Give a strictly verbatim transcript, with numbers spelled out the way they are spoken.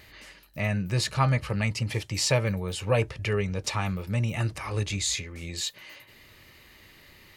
And this comic from nineteen fifty-seven was ripe during the time of many anthology series.